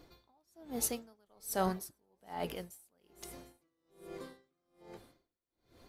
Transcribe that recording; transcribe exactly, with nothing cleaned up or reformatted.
Also missing the little sewn school bag and slates.